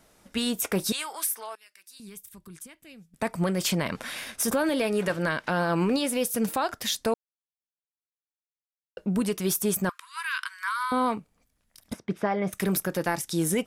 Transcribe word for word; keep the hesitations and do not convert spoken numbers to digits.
пить, какие условия, какие есть факультеты. Так мы начинаем. Светлана Леонидовна, мне известен факт, что будет вестись набор на специальность крымско-татарский язык